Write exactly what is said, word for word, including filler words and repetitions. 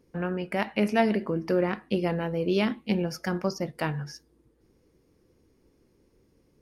económica es la agricultura y ganadería en los campos cercanos.